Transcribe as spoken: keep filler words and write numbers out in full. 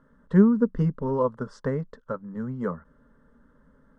To the People of the State of New York.